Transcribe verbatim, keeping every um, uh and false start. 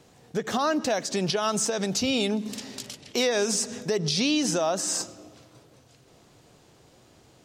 The context in John seventeen is that Jesus